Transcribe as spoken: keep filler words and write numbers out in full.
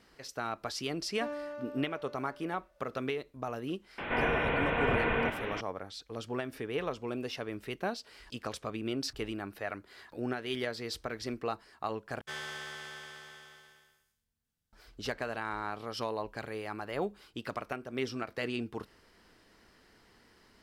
Aquesta paciència, anem a tota màquina, però també val a dir que no correm per fer les obres. Les volem fer bé, les volem deixar ben fetes i que els paviments quedin en ferm. Una d'elles és, per exemple, el carrer... Ja quedarà resolt el carrer Amadeu i que, per tant, també és una artèria important